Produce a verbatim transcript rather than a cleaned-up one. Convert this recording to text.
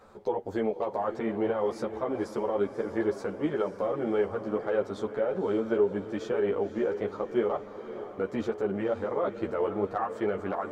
الطرق في مقاطعة الميناء والسبخة من استمرار التأثير السلبي للأمطار مما يهدد حياة السكان وينذر بانتشار أوبئة خطيرة نتيجة المياه الراكدة والمتعفنة في العديد